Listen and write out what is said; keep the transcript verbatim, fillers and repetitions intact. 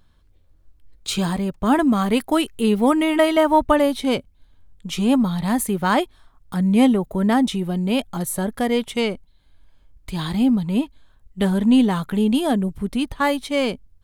જ્યારે પણ મારે કોઈ એવો નિર્ણય લેવો પડે છે જે મારા સિવાય અન્ય લોકોના જીવનને અસર કરે છે, ત્યારે મને ડરની લાગણીની અનુભૂતિ થાય છે.